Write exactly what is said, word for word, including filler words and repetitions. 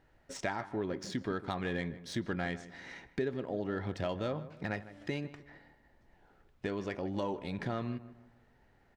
Staff were like super accommodating, super nice. Bit of an older hotel though, and I think there was like a low income